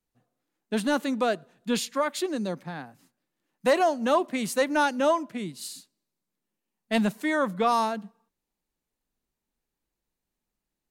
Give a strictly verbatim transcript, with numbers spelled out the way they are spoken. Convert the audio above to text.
There's nothing but destruction in their path. They don't know peace. They've not known peace. And the fear of God